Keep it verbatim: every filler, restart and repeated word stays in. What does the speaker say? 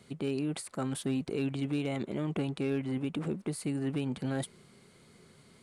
It comes with eight G B RAM and twenty-eight G B to fifty-six G B internal